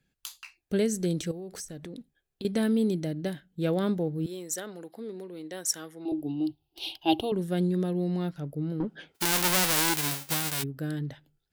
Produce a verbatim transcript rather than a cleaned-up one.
Pulezidenti owookusatu Idi Amin Dada yawamba obuyinza mu lukumi mu lwenda nsanvu mu gumu ate oluvannyuma lw'omwaka gumu n'agoba abayimbi mu ggwanga Uganda.